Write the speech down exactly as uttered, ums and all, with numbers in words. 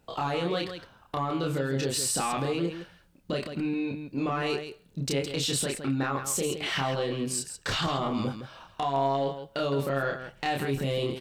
I am like on the verge of sobbing. Like m- my dick is just like Mount Saint Helens cum all over everything.